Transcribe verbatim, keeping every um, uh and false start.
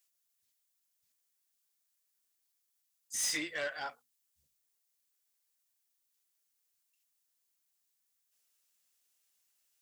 Sí, a- a-